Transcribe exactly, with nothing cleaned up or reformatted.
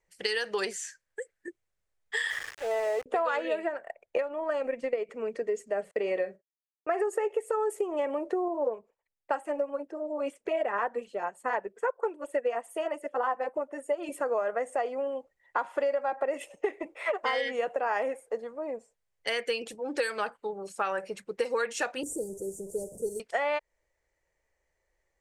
Freira dois. É, então, aí eu já eu não lembro direito muito desse da Freira. Mas eu sei que são, assim, é muito... Tá sendo muito esperado já, sabe? Sabe quando você vê a cena e você fala, ah, vai acontecer isso agora, vai sair um... A freira vai aparecer ali é. atrás. É tipo isso. É, tem tipo um termo lá que o povo fala que é tipo terror de shopping center. Assim, que é aquele... É.